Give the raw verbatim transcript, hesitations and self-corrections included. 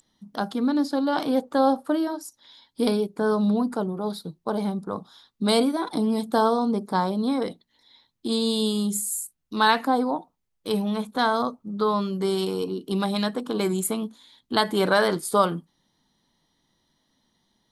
Aquí en Venezuela hay estados fríos y hay estados muy calurosos. Por ejemplo, Mérida es un estado donde cae nieve y s- Maracaibo es un estado donde, imagínate que le dicen la Tierra del Sol.